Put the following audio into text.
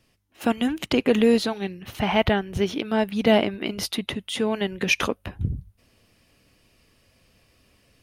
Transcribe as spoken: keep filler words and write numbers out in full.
Vernünftige Lösungen verheddern sich immer wieder im Institutionengestrüpp.